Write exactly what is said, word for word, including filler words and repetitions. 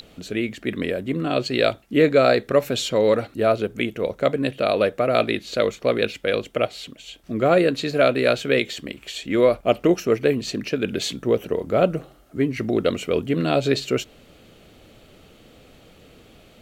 Rīgas pirmajā ģimnāzijā, iegāja profesora Jāzepa Vītola kabinetā, lai parādītu savus klavierspēles prasmes. Un gājiens izrādījās veiksmīgs, jo ar tūkstoš deviņsimt četrdesmit otro gadu viņš, būdams vēl ģimnāzistus,